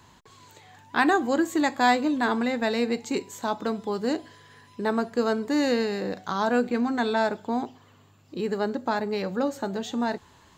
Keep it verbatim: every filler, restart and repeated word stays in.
ஆனால் ஒரு சில காய்கள் நாமளே விளைய வச்சு சாப்பிடும் போது நமக்கு வந்து ஆரோக்கியமும் நல்லா இருக்கும். இது வந்து பாருங்கள் எவ்வளோ சந்தோஷமாக இருக்கு.